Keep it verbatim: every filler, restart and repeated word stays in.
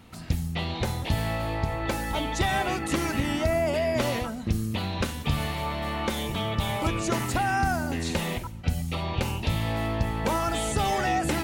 I'm gentle to the end, but your touch